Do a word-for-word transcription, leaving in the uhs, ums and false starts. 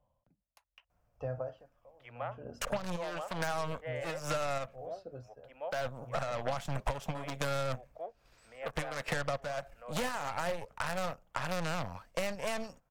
Der weiche Frauenmantel ist twenty years from now, is uh, that uh, Washington Post movie gonna, are people gonna care about that? Yeah, I, I don't, I don't know. And, and